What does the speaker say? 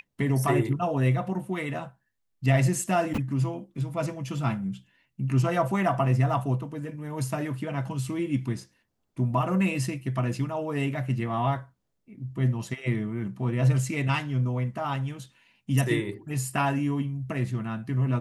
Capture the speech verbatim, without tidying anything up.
pero parecía Sí, una bodega por fuera. Ya ese estadio, incluso eso fue hace muchos años, incluso allá afuera aparecía la foto pues del nuevo estadio que iban a construir y pues tumbaron ese que parecía una bodega que llevaba, eh, pues no sé, eh, podría ser cien años, noventa años y ya tiene sí. un estadio impresionante, uno de